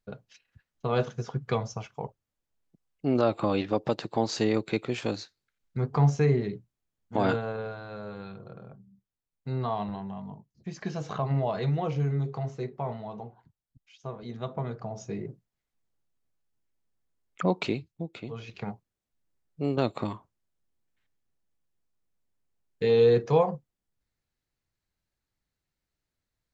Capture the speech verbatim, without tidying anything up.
Ça va être des trucs comme ça, je crois. D'accord, il va pas te conseiller ou quelque chose. Me conseiller. Ouais. Euh, Non, non, non, non. Puisque ça sera moi. Et moi, je ne me conseille pas, moi. Donc, ça, va- il ne va pas me conseiller, Ok, ok. logiquement. D'accord. Et toi?